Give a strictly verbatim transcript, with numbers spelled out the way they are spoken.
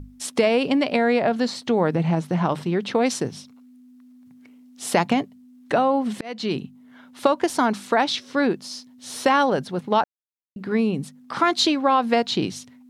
Stay in the area of the store that has the healthier choices. Second, go veggie. Focus on fresh fruits, salads with lots of greens, crunchy raw veggies,